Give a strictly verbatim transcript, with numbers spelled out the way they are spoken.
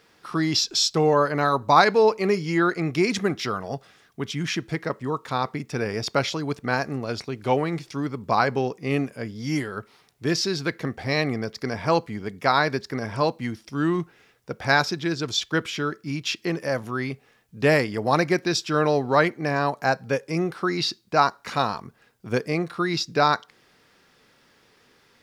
Crease store and our Bible in a Year engagement journal, which you should pick up your copy today, especially with Matt and Leslie going through the Bible in a year. This is the companion that's going to help you, the guide that's going to help you through the passages of Scripture each and every day. You want to get this journal right now at the increase dot com. the increase dot com.